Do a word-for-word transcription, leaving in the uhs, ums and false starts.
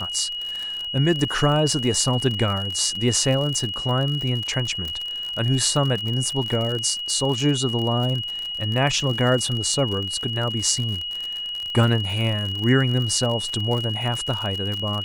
Amid the cries of the assaulted guards, the assailants had climbed the entrenchment, on whose summit municipal guards, soldiers of the line, and National Guards from the suburbs could now be seen, gun in hand, rearing themselves to more than half the height of their bodies.